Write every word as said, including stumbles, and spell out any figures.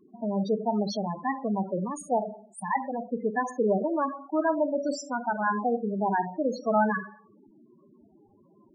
menghancurkan masyarakat, memakai masker saat beraktivitas di luar rumah guna memutus mata rantai penyebaran virus corona.